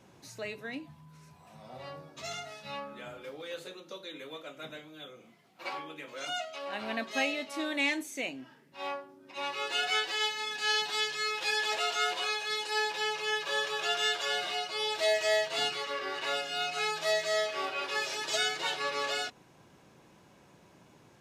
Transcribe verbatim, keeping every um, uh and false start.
Slavery. Ya, le voy a hacer un toque y le voy a cantar también al, al mismo tiempo, ¿ya? I'm going to play you a tune and sing.